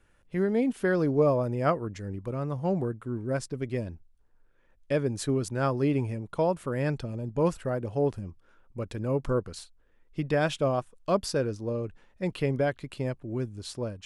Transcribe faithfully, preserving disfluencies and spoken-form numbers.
He remained fairly well on the outward journey, but on the homeward grew restive again. Evans, who was now leading him, called for Anton, and both tried to hold him, but to no purpose. He dashed off, upset his load, and came back to camp with the sledge.